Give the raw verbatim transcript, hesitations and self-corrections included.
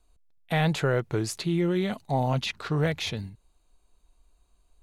Anteroposterior arch correction.